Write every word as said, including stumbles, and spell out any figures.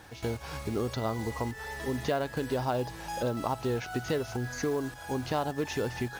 den Unterrang bekommen. Und ja, da könnt ihr halt, ähm, habt ihr spezielle Funktionen. Und ja, da wünsche ich euch viel Glück.